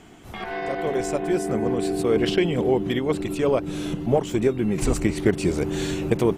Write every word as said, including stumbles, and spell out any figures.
Который, соответственно, выносит свое решение о перевозке тела в морг судебно-медицинской экспертизы. Это вот